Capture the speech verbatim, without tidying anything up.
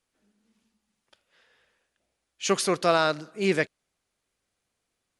Sokszor talán évek